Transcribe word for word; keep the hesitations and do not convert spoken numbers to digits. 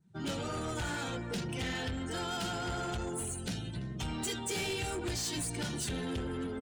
Blow out the candles. Today your wishes come true.